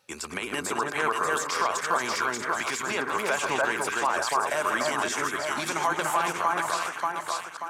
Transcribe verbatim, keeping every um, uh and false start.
The maintenance and repair pros trust Ranger because we have professional grade supplies for every industry, even hard to find products.